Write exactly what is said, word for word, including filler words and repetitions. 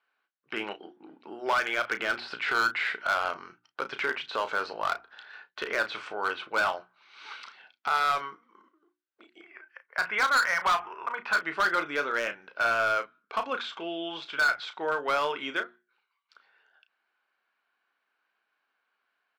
being lining up against the church, um, but the church itself has a lot to answer for as well. Um, at the other end, well, let me tell you, before I go to the other end, uh, public schools do not score well either.